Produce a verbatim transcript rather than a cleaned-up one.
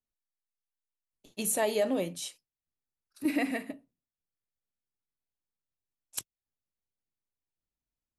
E sair à noite.